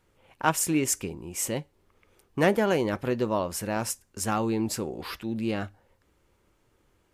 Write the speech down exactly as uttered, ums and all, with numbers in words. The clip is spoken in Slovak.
A v Slieskej Nise naďalej napredoval vzrast záujemcov o štúdia